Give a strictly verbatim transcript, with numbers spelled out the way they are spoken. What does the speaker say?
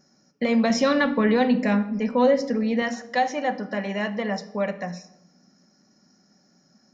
La invasión napoleónica dejó destruidas casi la totalidad de las puertas.